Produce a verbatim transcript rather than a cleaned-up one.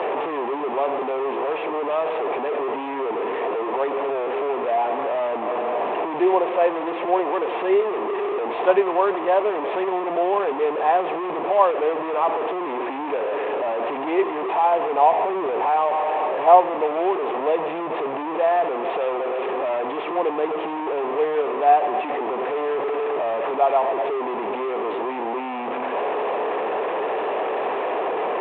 Continue, we would love to know who's worshiping with us and connect with you, and, and grateful for that. Um, we do want to say that this morning we're going to sing and, and study the Word together and sing a little more, and then as we depart, there will be an opportunity for you to, uh, to give your tithes and offerings, and how, however the Lord has led you to do that. And so uh, just want to make you aware of that, that you can prepare uh, for that opportunity to give as we